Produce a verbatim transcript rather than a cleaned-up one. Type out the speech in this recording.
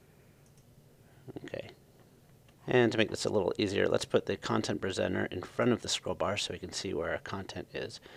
Okay. And to make this a little easier, let's put the content presenter in front of the scroll bar so we can see where our content is.